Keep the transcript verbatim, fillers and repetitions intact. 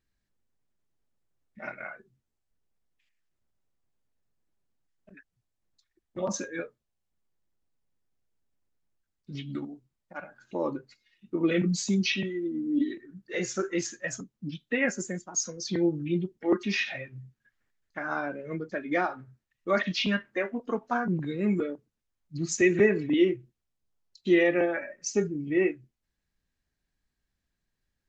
Caralho. Nossa, eu, de dor. Caraca, foda. Eu lembro de sentir essa, esse- essa, de ter essa sensação assim, ouvindo Portishead. Caramba, tá ligado? Eu acho que tinha até uma propaganda do C V V, que era C V V.